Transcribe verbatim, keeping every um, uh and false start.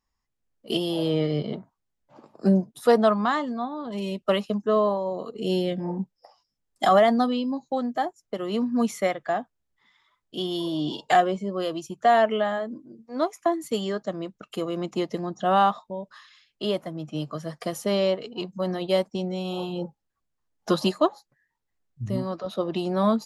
eh, mm, fue normal, ¿no? Eh, por ejemplo, em, ahora no vivimos juntas, pero vivimos muy cerca y a veces voy a visitarla. No es tan seguido también porque obviamente yo tengo un trabajo, ella también tiene cosas que hacer y bueno, ya tiene dos hijos, Ujú. tengo dos sobrinos